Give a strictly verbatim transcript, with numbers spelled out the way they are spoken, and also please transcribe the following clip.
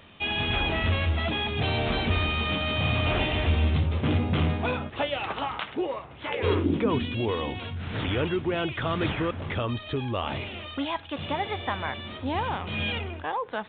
Ghost World, the underground comic book comes to life. We have to get together this summer. Yeah, that'll definitely